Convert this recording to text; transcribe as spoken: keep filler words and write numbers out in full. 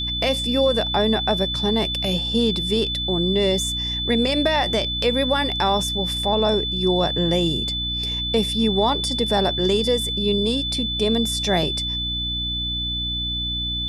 If you're the owner of a clinic, a head vet or nurse, remember that everyone else will follow your lead. If you want to develop leaders, you need to demonstrate